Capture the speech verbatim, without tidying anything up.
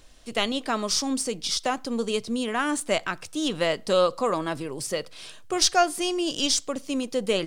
Titanic ka më shumë se shtatëmbëdhjetë mijë raste aktive të koronavirusit. Për shkallëzimi i shpërthimit të del